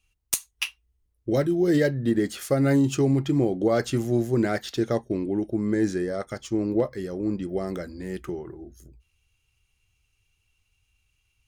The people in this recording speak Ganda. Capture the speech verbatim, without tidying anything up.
Waliwo eyaddira ekifaananyi ky'omutima ogwa kivuuvu n'akiteeka kungulu ku mmeeza eya kacungwa eyawundibwa nga neetooloovu.